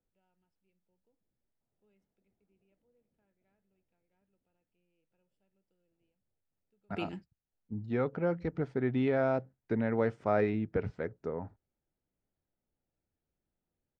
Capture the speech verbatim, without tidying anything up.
dura más bien poco, pues preferiría poder cargarlo y cargarlo para que, para usarlo todo el día. ¿Tú qué Ah, opinas? yo creo que preferiría tener wifi perfecto.